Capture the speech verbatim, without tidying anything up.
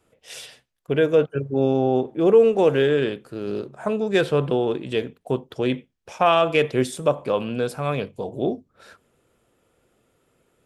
그래가지고 요런 거를 그 한국에서도 이제 곧 도입하게 될 수밖에 없는 상황일 거고